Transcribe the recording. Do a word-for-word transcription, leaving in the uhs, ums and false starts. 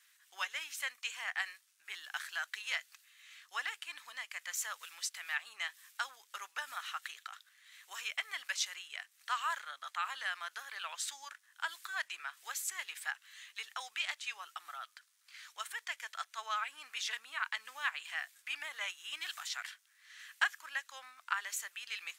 وليس انتهاء بالأخلاقيات. ولكن هناك تساؤل مستمعين أو ربما حقيقة، وهي أن البشرية تعرضت على مدار العصور القادمة والسالفة للأوبئة والأمراض، وفتكت الطواعين بجميع أنواعها بملايين البشر. أذكر لكم على سبيل المثال